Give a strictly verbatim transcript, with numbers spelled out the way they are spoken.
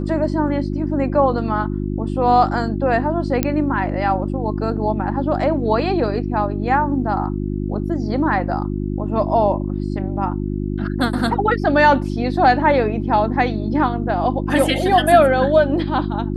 这个项链是 Tiffany Gold 的吗？我说嗯对。他说谁给你买的呀？我说我哥给我买的。他说哎我也有一条一样的，我自己买的。我说哦行吧。他为什么要提出来他有一条他一样的？有又没有人问他？